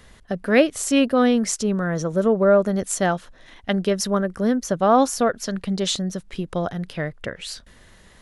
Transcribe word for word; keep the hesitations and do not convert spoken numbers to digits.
A great seagoing steamer is a little world in itself and gives one a glimpse of all sorts and conditions of people and characters.